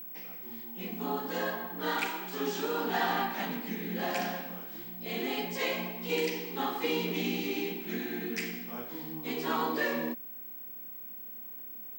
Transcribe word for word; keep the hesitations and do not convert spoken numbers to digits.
Il vaut demain toujours la canicule et l'été qui n'en finit plus. Étendu